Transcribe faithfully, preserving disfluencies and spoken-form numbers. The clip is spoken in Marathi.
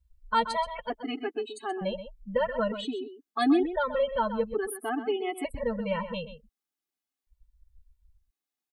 आचार्य अत्रे प्रतिष्ठानने दरवर्षी अनिल कांबळे काव्य पुरस्कार देण्याचे ठरवले आहे।